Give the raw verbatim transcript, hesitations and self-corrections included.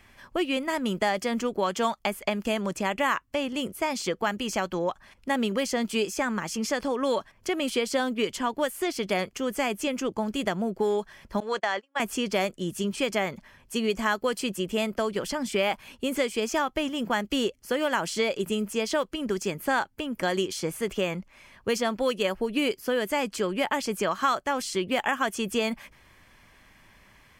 位于难民的珍珠国中 S M K Mutiara 被令暂时关闭消毒。难民卫生局向马新社透露，这名学生与超过四十人住在建筑工地的木屋，同屋的另外七人已经确诊。基于他过去几天都有上学，因此学校被令关闭，所有老师已经接受病毒检测并隔离十四天。卫生部也呼吁所有在九月二十九号到十月二号期间